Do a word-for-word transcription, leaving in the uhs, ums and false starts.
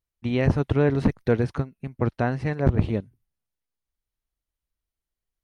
La minería es otro de los sectores con importancia en la región.